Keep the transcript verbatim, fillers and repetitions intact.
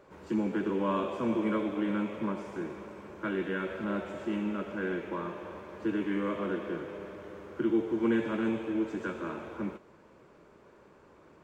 시몬 베드로와 성동이라고 불리는 토마스, 갈릴레아 카나 출신 나타엘과 제베데의 아들들, 그리고 그분의 다른 두 제자가 함께